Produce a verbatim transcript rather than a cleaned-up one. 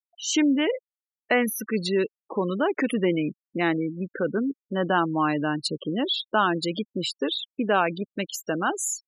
Şimdi en sıkıcı konu da kötü deneyim. Yani bir kadın neden muayeneden çekinir? Daha önce gitmiştir, bir daha gitmek istemez